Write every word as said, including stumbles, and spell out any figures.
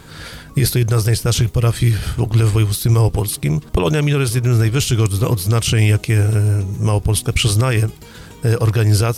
Jest to jedna z najstarszych parafii w ogóle w województwie małopolskim. Polonia Minor jest jednym z najwyższych odznaczeń, jakie Małopolska przyznaje organizacji.